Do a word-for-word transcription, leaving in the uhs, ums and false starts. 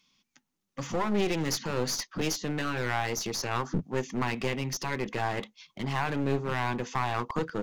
Before reading this post, please familiarize yourself with my Getting Started guide and how to move around a file quickly.